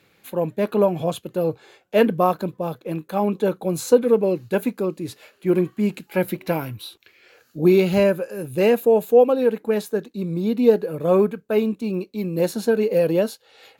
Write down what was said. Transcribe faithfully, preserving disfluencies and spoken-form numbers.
from Pekalong Hospital and Barkham Park encounter considerable difficulties during peak traffic times. We have therefore formally requested immediate road painting in necessary areas